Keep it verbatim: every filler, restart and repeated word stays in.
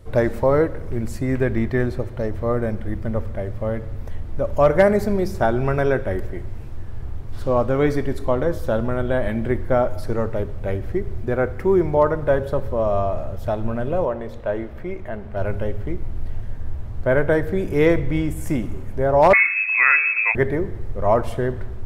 Typhoid, we'll see the details of typhoid and treatment of typhoid. The organism is Salmonella typhi. So otherwise it is called as Salmonella enterica serotype typhi. There are two important types of uh, Salmonella. One is typhi and paratyphi. Paratyphi A, B, C, they are all negative, rod shaped,